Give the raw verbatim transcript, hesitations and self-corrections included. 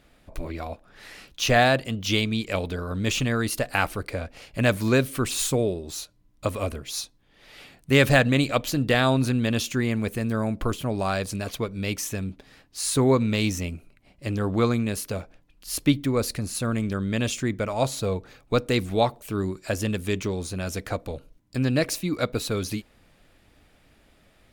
Boy, y'all. Chad and Jamie Elder are missionaries to Africa and have lived for souls of others. They have had many ups and downs in ministry and within their own personal lives, and that's what makes them so amazing, and their willingness to speak to us concerning their ministry, but also what they've walked through as individuals and as a couple. In the next few episodes, the